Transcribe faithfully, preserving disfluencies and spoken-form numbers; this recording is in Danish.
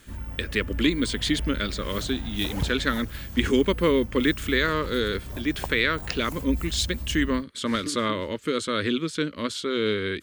Ja, det er et problem med sexisme, altså også i, i metalgenren. Vi håber på, på lidt, flere, øh, lidt færre klamme onkel Svend-typer, som altså opfører sig af helvede til, også øh,